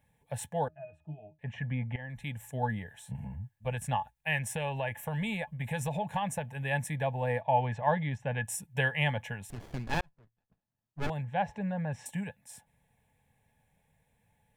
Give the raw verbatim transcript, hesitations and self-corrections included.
a sport at a school, it should be guaranteed four years, mm-hmm. but it's not. And so like for me, because the whole concept in the N C double A always argues that it's they're amateurs. We'll invest in them as students.